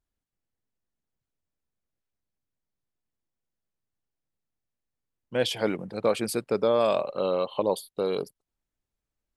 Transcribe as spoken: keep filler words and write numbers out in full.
ماشي حلو، من تلاتة وعشرين ستة ده آه خلاص.